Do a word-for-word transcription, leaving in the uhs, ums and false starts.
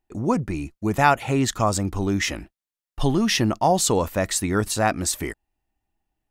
It would be without haze causing pollution. Pollution also affects the Earth's atmosphere.